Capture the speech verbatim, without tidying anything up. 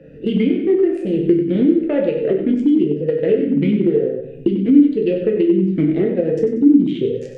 Event requesting the done project are proceeding to the very main goal in order to get provisions from Alberta leadership.